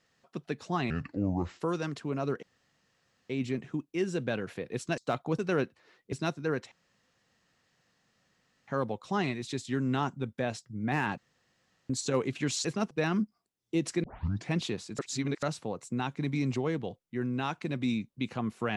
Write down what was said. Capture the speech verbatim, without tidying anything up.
with the client or refer them to another agent who is a better fit. It's not stuck with it. They're a, it's not that they're a t- terrible client. It's just you're not the best match. And so if you're, it's not them, it's going to be contentious. It's even stressful. It's not going to be enjoyable. You're not going to be become friends.